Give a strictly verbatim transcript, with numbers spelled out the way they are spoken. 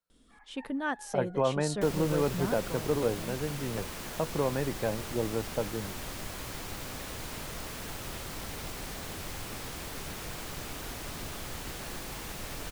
She could not say that she Actualment és certainly was l'universitat not que going to produeix més enginyers afroamericans dels Estats Units.